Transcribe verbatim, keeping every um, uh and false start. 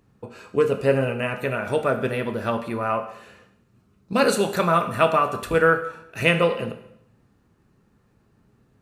with a pen and a napkin. I hope I've been able to help you out. Might as well come out and help out the Twitter handle and